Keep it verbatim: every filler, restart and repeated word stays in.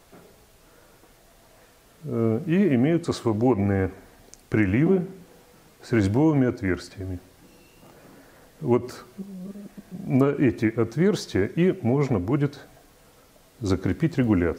И имеются свободные приливы с резьбовыми отверстиями. Вот на эти отверстия и можно будет закрепить регулятор.